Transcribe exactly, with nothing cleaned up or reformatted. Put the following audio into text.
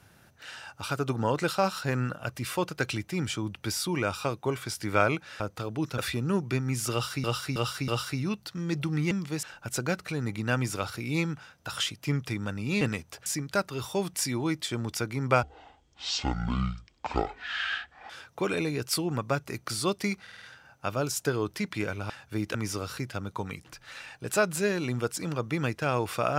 אחת הדוגמאות לכך הן עטיפות התקליטים שהודפסו לאחר כל פסטיבל. התרבות אפיינו במזרחיות מדומיים והצגת כלי נגינה מזרחיים, תכשיטים תימניים, סמטת רחוב ציורית שמוצגים בה סמי קש. כל אלה יצרו מבט אקזוטי, אבל סטריאוטיפי על ההוויה המזרחית המקומית. לצד זה, למבצעים רבים הייתה ההופעה